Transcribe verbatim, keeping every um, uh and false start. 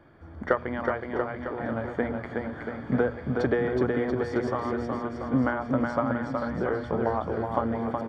Dropping out, dropping out, and I think that today, today with the emphasis on math and science, there's a lot of funding.